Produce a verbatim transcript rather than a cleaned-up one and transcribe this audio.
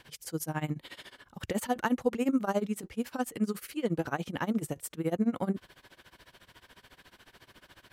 giftig zu sein. Auch deshalb ein Problem, weil diese P F A S in so vielen Bereichen eingesetzt werden und